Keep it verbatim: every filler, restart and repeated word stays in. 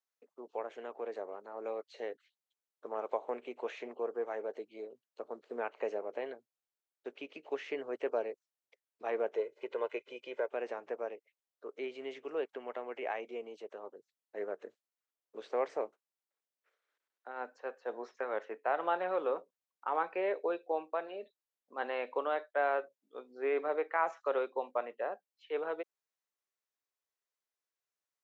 একটু পড়াশোনা করে যাবা। না হলে হচ্ছে তোমার কখন কি কোশ্চেন করবে ভাইভাতে গিয়ে, তখন তুমি আটকে যাবা, তাই না? তো কি কি কোশ্চেন হইতে পারে ভাইভাতে, কি তোমাকে কি কি ব্যাপারে জানতে পারে, তো এই জিনিসগুলো একটু মোটামুটি আইডিয়া নিয়ে যেতে হবে ভাইভাতে। বুঝতে পারছো? আচ্ছা আচ্ছা, বুঝতে পারছি। তার মানে হলো আমাকে ওই কোম্পানির মানে কোনো একটা, যেভাবে কাজ করে ওই কোম্পানিটা সেভাবে